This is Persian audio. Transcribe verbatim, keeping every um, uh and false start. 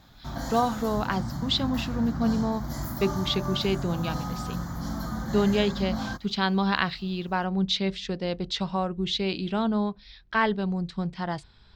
راه رو از گوشمون شروع می‌کنیم و به گوشه گوشه دنیا می‌رسیم. دنیایی که تو چند ماه اخیر برامون چفت شده به چهار گوشه ایران و قلبمون تندتر از